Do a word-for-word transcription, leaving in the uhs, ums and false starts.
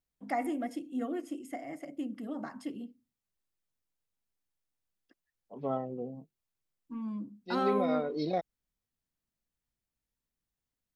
Cái gì mà chị yếu thì chị sẽ sẽ tìm kiếm ở bạn chị. Vâng đúng. Ừ. nhưng nhưng mà ý là